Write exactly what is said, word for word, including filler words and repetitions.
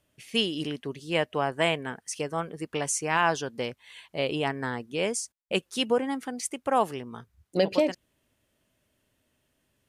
η λειτουργία του αδένα, σχεδόν διπλασιάζονται ε, οι ανάγκες, εκεί μπορεί να εμφανιστεί πρόβλημα. Με Οπότε... ποια...